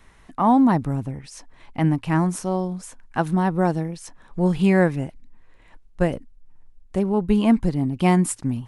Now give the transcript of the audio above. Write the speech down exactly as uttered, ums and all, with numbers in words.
All my brothers and the councils of my brothers will hear of it, but they will be impotent against me.